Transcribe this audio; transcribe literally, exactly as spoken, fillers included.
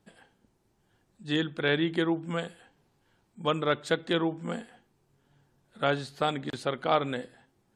jail प्रहरी के रूप में, वन रक्षक के रूप में राजस्थान की सरकार ने